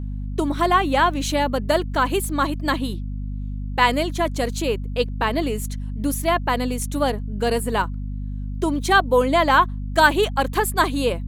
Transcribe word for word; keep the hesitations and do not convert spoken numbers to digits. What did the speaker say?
तुम्हाला या विषयाबद्दल काहीच माहीत नाही. पॅनेलच्या चर्चेत एक पॅनलिस्ट दुसऱ्या पॅनलिस्टवर गरजला, "तुमच्या बोलण्याला काही अर्थच नाहीये!"